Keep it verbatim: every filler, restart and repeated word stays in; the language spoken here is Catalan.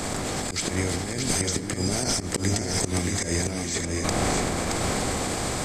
Posteriorment és diplomat en política econòmica i anàlisi.